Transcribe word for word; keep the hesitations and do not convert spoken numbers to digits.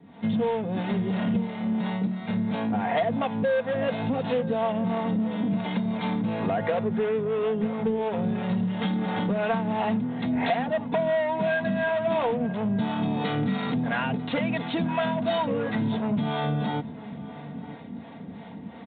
toys. I had my favorite puppy dog, like other girls and boys, but I had a bow and arrow, and I'd take it to my woods.